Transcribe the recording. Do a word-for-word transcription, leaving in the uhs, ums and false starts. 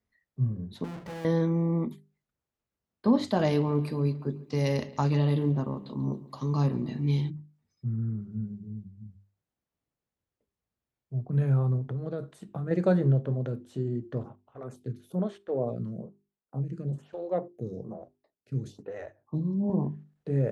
うん、その点、どうしたら英語の教育って上げられるんだろうとも考えるんだよね。うんうんうんうん。僕ね、あの友達、アメリカ人の友達と話してて、その人はあのアメリカの小学校の教師で、おお、で